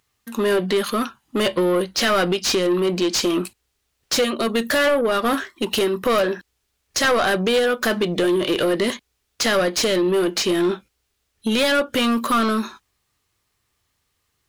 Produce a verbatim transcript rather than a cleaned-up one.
me odiko me o cawa abicel me dieceng. Ceng obi kalo woko i kin pol. Cawa abiro ka bi donyo i ode cawa acel me otieno. Liero piny kono.